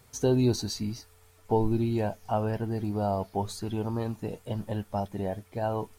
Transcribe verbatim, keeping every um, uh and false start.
Esta diócesis podría haber derivado posteriormente en el Patriarcado